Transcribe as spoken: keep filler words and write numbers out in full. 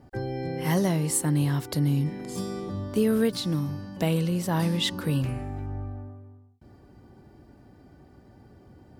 Hello, sunny afternoons. The original Bailey's Irish Cream.